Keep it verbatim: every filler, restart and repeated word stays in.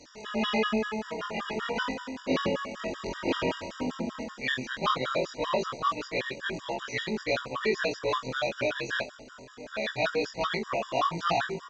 I've had this line for a long time.